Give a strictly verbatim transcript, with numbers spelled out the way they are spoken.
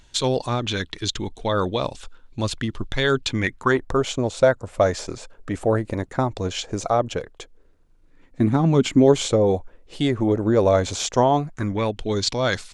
sole object is to acquire wealth, must be prepared to make great personal sacrifices before he can accomplish his object. And how much more so he who would realize a strong and well-poised life.